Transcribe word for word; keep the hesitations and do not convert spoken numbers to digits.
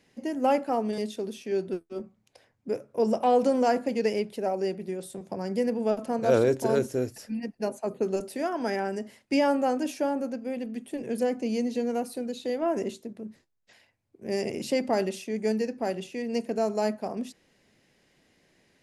de like almaya çalışıyordu. Ve o aldığın like'a göre ev kiralayabiliyorsun falan. Gene bu vatandaşlık Evet, puanı evet, evet. sistemini biraz hatırlatıyor ama yani bir yandan da şu anda da böyle bütün özellikle yeni jenerasyonda şey var ya işte bu e, şey paylaşıyor, gönderi paylaşıyor, ne kadar like almış.